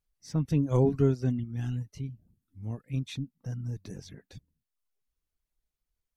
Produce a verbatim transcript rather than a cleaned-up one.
Something older than humanity, more ancient than the desert.